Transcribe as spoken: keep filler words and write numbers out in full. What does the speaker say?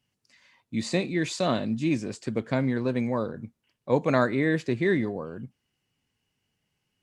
You sent your son, Jesus, to become your living word. Open our ears to hear your word.